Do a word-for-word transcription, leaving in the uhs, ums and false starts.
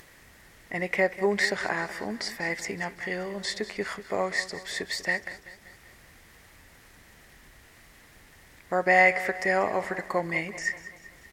En ik heb woensdagavond, vijftien april, een stukje gepost op Substack. Waarbij ik vertel over de komeet.